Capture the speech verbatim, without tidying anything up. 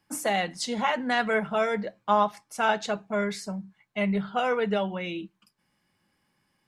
said she had never heard of such a person, and hurried away.